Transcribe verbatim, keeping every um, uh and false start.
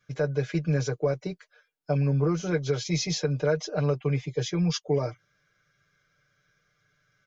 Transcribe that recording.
activitat de fitness aquàtic amb nombrosos exercicis centrats en la tonificació muscular.